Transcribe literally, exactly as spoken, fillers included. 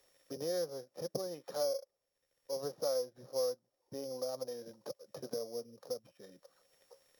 Veneers are typically cut oversized before being laminated to their wooden substrates.